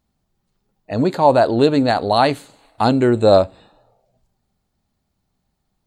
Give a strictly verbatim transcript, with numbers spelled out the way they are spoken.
And we call that living that life under the